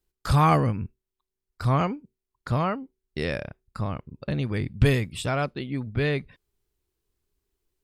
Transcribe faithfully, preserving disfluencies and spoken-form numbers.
Karim. Karim? Karim? Yeah, Karim. Anyway, Big. Shout out to you, Big.